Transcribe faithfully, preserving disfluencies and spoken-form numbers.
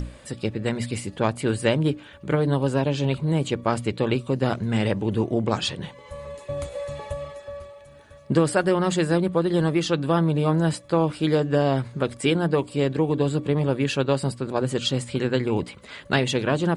Zbog epidemijske situacije u zemlji, broj novozaraženih neće pasti toliko da mere budu ublažene. Do sada je u našoj zemlji podijeljeno više od dva miliona sto hiljada vakcina, dok je drugu dozu primilo više od osamsto dvadeset šest hiljada ljudi. Najviše građana